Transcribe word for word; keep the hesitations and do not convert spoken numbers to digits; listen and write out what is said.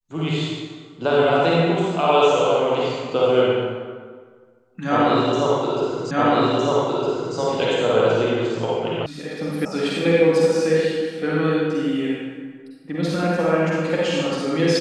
wirklich lange nachdenken musst, aber es ist auch immer richtig guter Film. Und Ja, also das ist noch, das ist, und ja. also das ist noch, das ist noch viel extra, weil deswegen würde ich es auch bringen. Ich echt empfehlen. Also ich finde grundsätzlich Filme, die, die müssen einfach einen schon catchen. Also bei mir ist